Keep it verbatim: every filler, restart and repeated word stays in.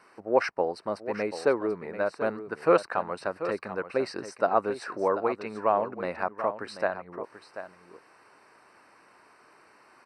wash bowls must be made so roomy that when the first comers have taken their places, the others who are waiting round may have proper standing room.